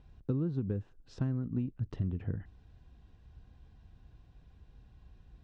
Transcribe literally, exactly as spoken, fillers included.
Elizabeth silently attended her.